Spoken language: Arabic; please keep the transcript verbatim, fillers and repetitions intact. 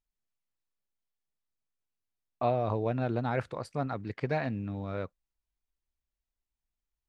اه، هو انا اللي انا عرفته اصلا قبل كده انه